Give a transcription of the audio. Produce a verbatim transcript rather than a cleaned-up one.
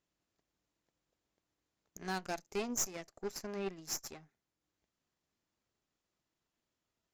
на гортензии откусанные листья.